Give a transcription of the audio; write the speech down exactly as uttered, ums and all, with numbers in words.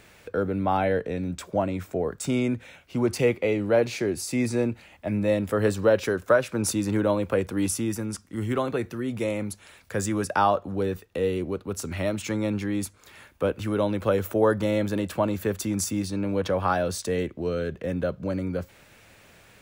Urban Meyer in twenty fourteen. He would take a redshirt season, and then for his redshirt freshman season, he would only play three seasons. He would only play three games because he was out with a with, with some hamstring injuries. But he would only play four games in a twenty fifteen season in which Ohio State would end up winning the